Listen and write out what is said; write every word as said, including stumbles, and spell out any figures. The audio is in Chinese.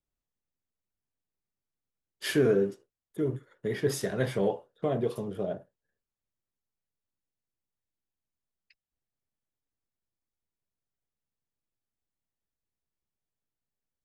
是的，就没事闲的时候突然就哼出来。